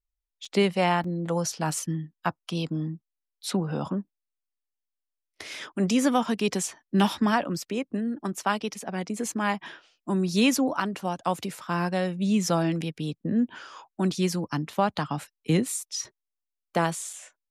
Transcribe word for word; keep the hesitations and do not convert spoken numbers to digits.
Still werden, loslassen, abgeben, zuhören. Und diese Woche geht es nochmal ums Beten. Und zwar geht es aber dieses Mal um Jesu Antwort auf die Frage, wie sollen wir beten? Und Jesu Antwort darauf ist, dass